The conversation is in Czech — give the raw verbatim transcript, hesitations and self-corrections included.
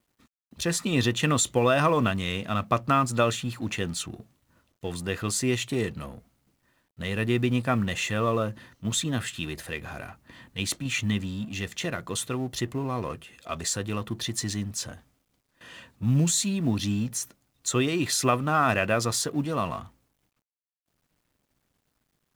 Přesněji řečeno spoléhalo na něj a na patnáct dalších učenců. Povzdechl si ještě jednou. Nejraději by nikam nešel, ale musí navštívit Freghara. Nejspíš neví, že včera k ostrovu připlula loď a vysadila tu tři cizince. Musí mu říct, co jejich slavná rada zase udělala.